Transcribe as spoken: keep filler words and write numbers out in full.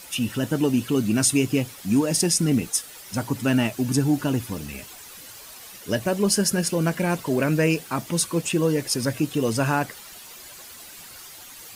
největších letadlových lodí na světě U S S Nimitz, zakotvené u břehů Kalifornie. Letadlo se sneslo na krátkou runway a poskočilo, jak se zachytilo za hák